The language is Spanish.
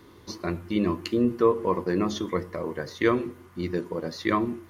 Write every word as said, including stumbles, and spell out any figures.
Constantino V ordenó su restauración y decoración